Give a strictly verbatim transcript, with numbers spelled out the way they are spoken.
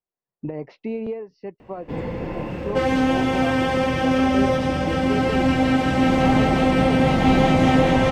The exterior set for this event shows that the